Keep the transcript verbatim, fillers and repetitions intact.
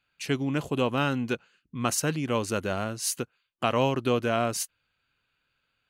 چگونه خداوند مثلی را زده است، قرار داده است